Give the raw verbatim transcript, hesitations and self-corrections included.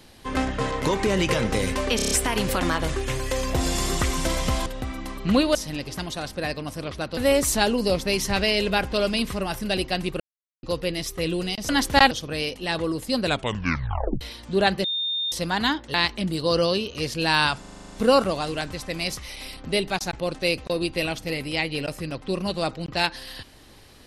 COPE Alicante. Estar informado. Muy buenas, en el que estamos a la espera de conocer los datos. De saludos de Isabel Bartolomé, información de Alicante y COPE en este lunes. Buenas tardes sobre la evolución de la pandemia. Durante esta semana, la en vigor hoy es la prórroga durante este mes del pasaporte COVID en la hostelería y el ocio nocturno. Todo apunta